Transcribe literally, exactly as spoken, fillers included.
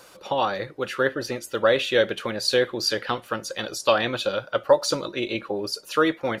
Pi, which represents the ratio between a circle's circumference and its diameter, approximately equals three point